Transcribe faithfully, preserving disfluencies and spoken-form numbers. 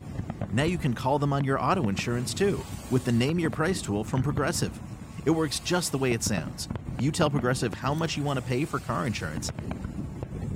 Now you can call them on your auto insurance too with the Name Your Price tool from Progressive. It works just the way it sounds. You tell Progressive how much you want to pay for car insurance,